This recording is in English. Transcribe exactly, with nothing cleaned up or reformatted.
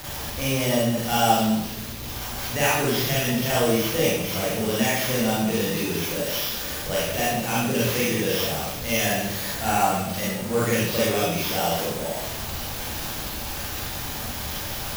And um, that was Kevin Kelly's thing. Like, well, the next thing I'm going to do is this. Like, that, I'm going to figure this out. And, um, and we're going to play rugby style football.